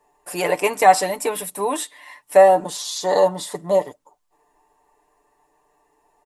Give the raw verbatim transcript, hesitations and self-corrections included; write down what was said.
فيها، لكن انت عشان انت ما شفتوش فمش مش في دماغك.